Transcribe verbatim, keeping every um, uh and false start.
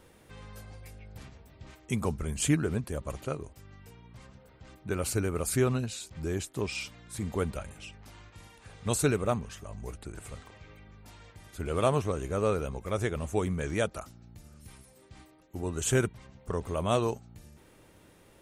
incomprensiblemente apartado de las celebraciones de estos cincuenta años. No celebramos la muerte de Franco. Celebramos la llegada de la democracia, que no fue inmediata. Hubo de ser proclamado